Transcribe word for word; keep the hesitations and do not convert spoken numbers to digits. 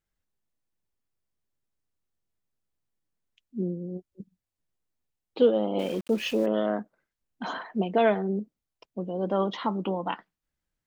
嗯，对，就是，每个人我觉得都差不多吧。